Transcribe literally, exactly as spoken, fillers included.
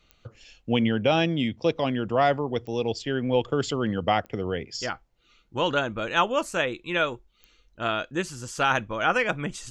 When you're done, you click on your driver with the little steering wheel cursor, and you're back to the race. Yeah. Well done, bud. I will say, you know, uh, this is a sidebar. I think I've mentioned